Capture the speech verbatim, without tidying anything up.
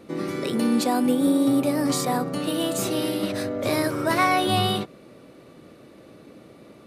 领着你的小脾气，别怀疑。